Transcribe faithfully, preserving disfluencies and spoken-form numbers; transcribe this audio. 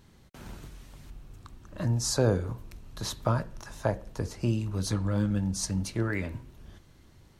And so, despite the fact that he was a Roman centurion,